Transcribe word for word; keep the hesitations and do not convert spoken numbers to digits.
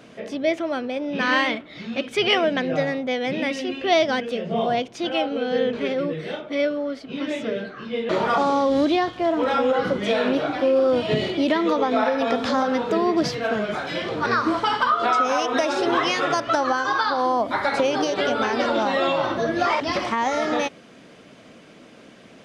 집에서만 맨날 액체괴물 만드는데 맨날 실패해가지고 액체괴물 배우, 배우고 싶었어요. 어, 우리 학교랑 달라서 재밌고 이런 거 만드니까 다음에 또 오고 싶어요. 제니까 신기한 것도 많고 즐길 게 많은 거 같아요. 다음에